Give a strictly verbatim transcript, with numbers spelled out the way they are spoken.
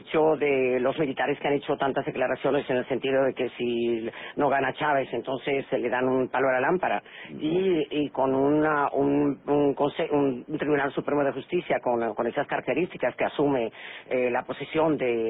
hecho de los militares que han hecho tantas declaraciones en el sentido de que si no gana Chávez entonces se le dan un palo a la lámpara y, y con una, un, un, un, un Tribunal Supremo de Justicia con, con esas características que asume eh, la posición de